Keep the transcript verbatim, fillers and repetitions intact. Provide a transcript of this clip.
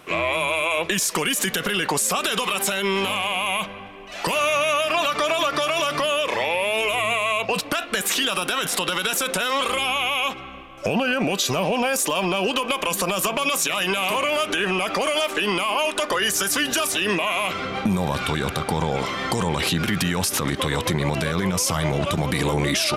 Iskoristite priliku, sada je dobra cena. Corolla, Corolla, Corolla, Corolla. Od petnaest hiljada devetsto devedeset eura. Ona je moćna, ona je slavna, udobna, prostorna, zabavna, sjajna. Corolla divna, Corolla fina, auto koji se sviđa svima. Nova Toyota Corolla, Corolla hibrid i ostali Toyotini modeli na sajmu automobila u Nišu.